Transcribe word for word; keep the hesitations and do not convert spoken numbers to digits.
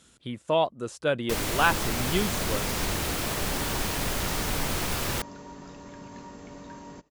He thought the study of Latin useless.